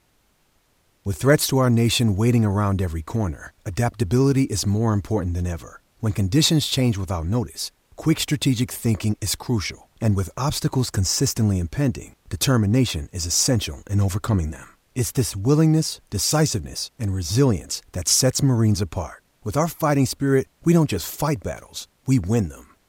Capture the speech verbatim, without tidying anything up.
With threats to our nation waiting around every corner, adaptability is more important than ever. When conditions change without notice, quick strategic thinking is crucial. And with obstacles consistently impending, determination is essential in overcoming them. It's this willingness, decisiveness, and resilience that sets Marines apart. With our fighting spirit, we don't just fight battles, we win them.